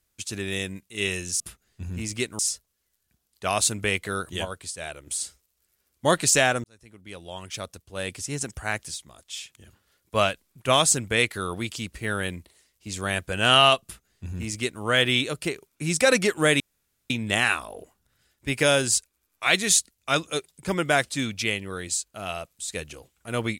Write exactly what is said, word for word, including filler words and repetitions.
interested in is mm-hmm. he's getting Dawson Baker, yeah. Marcus Adams. Marcus Adams, I think, would be a long shot to play because he hasn't practiced much. Yeah. But Dawson Baker, we keep hearing he's ramping up, mm-hmm. he's getting ready. Okay, he's got to get ready now because I just I uh, coming back to January's uh, schedule. I know we